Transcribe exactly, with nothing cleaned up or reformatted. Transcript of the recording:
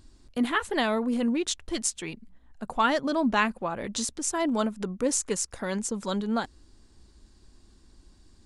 In half an hour we had reached Pitt Street, a quiet little backwater just beside one of the briskest currents of London life.